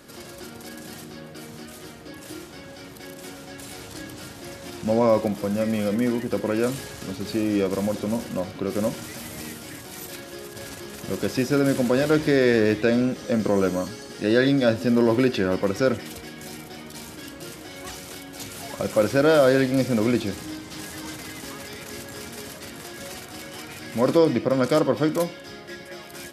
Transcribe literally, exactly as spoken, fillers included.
Vamos a acompañar a mi amigo que está por allá. No sé si habrá muerto o no. No, creo que no. Lo que sí sé de mi compañero es que está en, en problemas. Y hay alguien haciendo los glitches, al parecer. Al parecer hay alguien haciendo glitches. Muerto, dispara en la cara, perfecto.